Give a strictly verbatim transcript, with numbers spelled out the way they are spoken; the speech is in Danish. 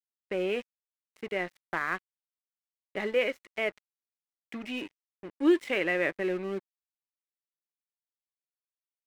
tilbage til deres far. Jeg har læst, at Judy udtaler i hvert fald, at hun